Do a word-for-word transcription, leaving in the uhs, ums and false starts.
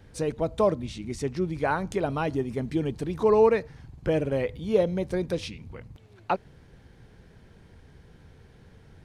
sei quattordici che si aggiudica anche la maglia di campione tricolore per I M trentacinque.